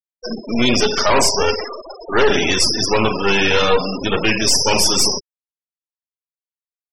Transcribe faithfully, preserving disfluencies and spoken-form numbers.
It means that Carlsberg really is, is one of the um, you know biggest sponsors